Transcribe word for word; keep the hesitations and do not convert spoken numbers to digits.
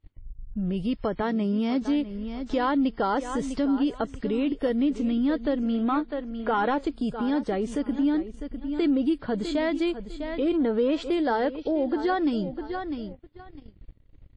मिगी पता नेईं ऐ जे क्या निकास सिस्टम गी अपग्रेड करने जनेहियां तरमीमां कारा च कीतियां जाई सकदियां न ते मिगी खदशा ऐ जे एह् नवेश दे लायक होग जां नेईं।